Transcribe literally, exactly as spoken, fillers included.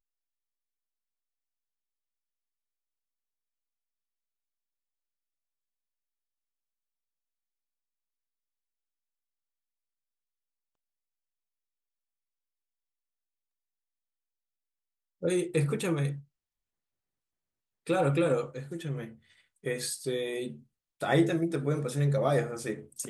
Oye, escúchame, claro, claro, escúchame. Este, ahí también te pueden pasar en caballos, así.